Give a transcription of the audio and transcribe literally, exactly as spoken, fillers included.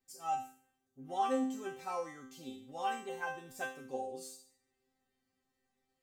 uh, wanting to empower your team, wanting to have them set the goals,